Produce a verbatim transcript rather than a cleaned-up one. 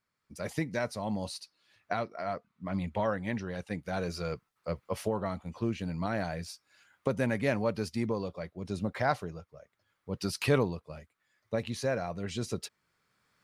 I think that's almost out, out. I mean, barring injury, I think that is a, a, a foregone conclusion in my eyes. But then again, what does Debo look like? What does McCaffrey look like? What does Kittle look like? Like you said, Al, there's just a t-